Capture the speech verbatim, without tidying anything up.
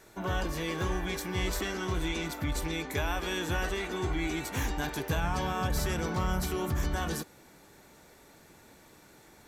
Bardziej lubić, mniej się nudzić, pić mniej kawy, rzadziej gubić. Naczytałaś się romansów, nawet